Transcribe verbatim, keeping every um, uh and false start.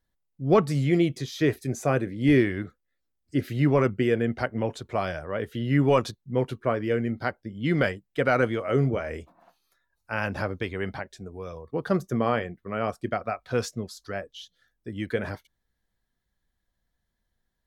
what do you need to shift inside of you if you want to be an impact multiplier, right? If you want to multiply the own impact that you make, get out of your own way and have a bigger impact in the world? What comes to mind when I ask you about that personal stretch that you're going to have to